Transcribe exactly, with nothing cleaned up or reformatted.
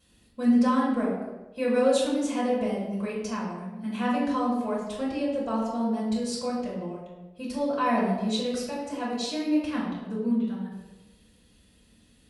When the dawn broke, he arose from his heather bed in the great tower, and having called forth twenty of the Bothwell men to escort their lord, he told Ireland he should expect to have a cheering account of the wounded on him.